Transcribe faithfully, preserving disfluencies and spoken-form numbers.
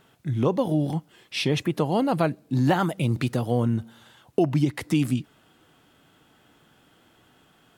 לא ברור שיש פתרון, אבל למה אין פתרון אובייקטיבי?